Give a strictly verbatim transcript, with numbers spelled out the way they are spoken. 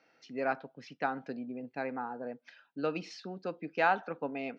desiderato così tanto di diventare madre. L'ho vissuto più che altro come